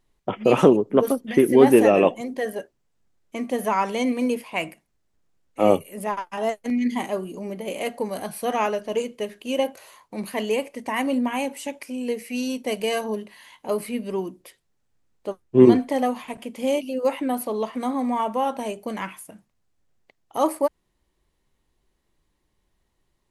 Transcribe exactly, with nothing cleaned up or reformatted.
الصراحة ماشي، بص، مطلقا شيء بس مؤذي مثلا للعلاقة. انت ز... انت زعلان مني في حاجة، اه. إيه، زعلان منها قوي ومضايقاك ومأثرة على طريقة تفكيرك ومخلياك تتعامل معايا بشكل فيه تجاهل او فيه برود. طب ما امم. انت لو حكيتها لي واحنا صلحناها مع بعض هيكون احسن. اه، في